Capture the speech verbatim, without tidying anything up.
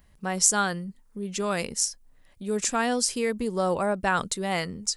My son, rejoice. Your trials here below are about to end.